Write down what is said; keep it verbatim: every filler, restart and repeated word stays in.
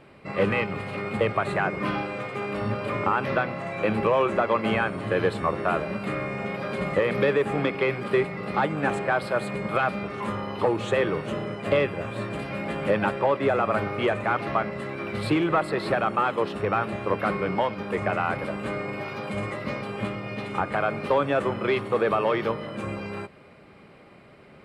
Enenos e paxados. Andan en rolda agoniante desnortada. E en vez de fume quente, hai nas casas ratos, couselos, edras. E na codia labrantía campan silvas e xaramagos que van trocando en monte cada agra. A carantoña dun rito de baloiro